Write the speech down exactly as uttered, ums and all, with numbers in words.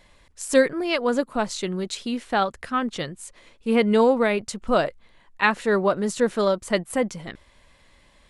Certainly it was a question which he felt conscience he had no right to put after what Mister Phillips had said to him.